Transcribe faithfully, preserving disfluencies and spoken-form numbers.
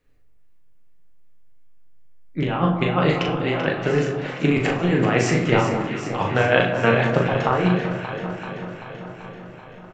Ja, ja, ich glaube, ja, das ist in Italien weiß ich, die haben auch 'ne 'ne rechte Partei.